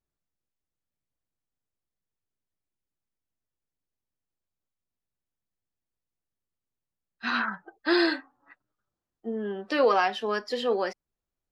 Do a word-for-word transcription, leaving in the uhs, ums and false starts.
嗯，对我来说，就是我